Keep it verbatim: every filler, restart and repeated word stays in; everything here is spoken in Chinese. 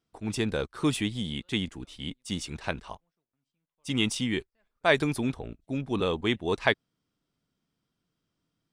空间的科学意义这一主题进行探讨。今年七月，拜登总统公布了微博太